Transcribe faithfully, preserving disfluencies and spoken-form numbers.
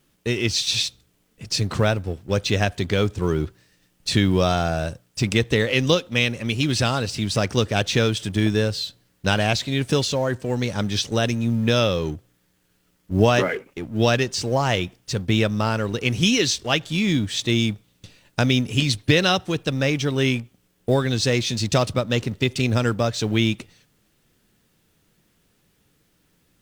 it's just it's incredible what you have to go through to uh, to get there. And look, man, I mean, he was honest. He was like, look, I chose to do this. Not asking you to feel sorry for me. I'm just letting you know what right. what it's like to be a minor league. And he is like you, Steve. I mean, he's been up with the major league organizations. He talked about making fifteen hundred bucks a week.